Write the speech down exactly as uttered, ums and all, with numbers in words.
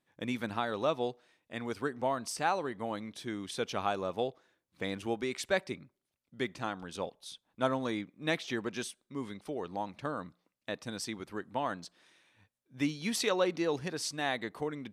an even higher level. And with Rick Barnes' salary going to such a high level, fans will be expecting big-time results. Not only next year, but just moving forward, long-term at Tennessee with Rick Barnes. The U C L A deal hit a snag, according to